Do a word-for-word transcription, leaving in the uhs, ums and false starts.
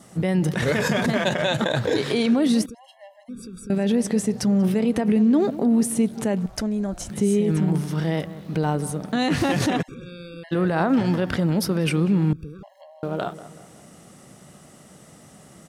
Band. et, et moi, justement, Sauvageot, est-ce que c'est ton véritable nom ou c'est ta, ton identité? C'est ton... mon vrai blaze. Lola, mon vrai prénom, Sauvageot. Mon... Voilà.